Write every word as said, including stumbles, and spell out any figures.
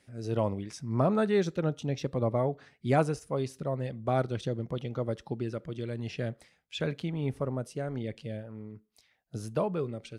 z Ron Wheels. Mam nadzieję, że ten odcinek się podobał. Ja ze swojej strony bardzo chciałbym podziękować Kubie za podzielenie się wszelkimi informacjami, jakie zdobył na przestrzeni